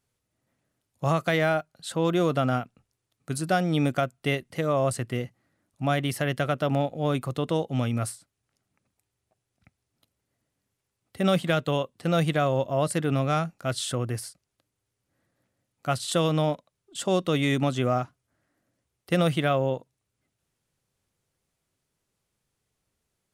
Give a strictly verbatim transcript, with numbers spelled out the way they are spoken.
お墓や精霊棚、仏壇に向かって手を合わせてお参りされた方も多いことと思います。手のひらと手のひらを合わせるのが合掌です。合掌の掌という文字は、手のひらを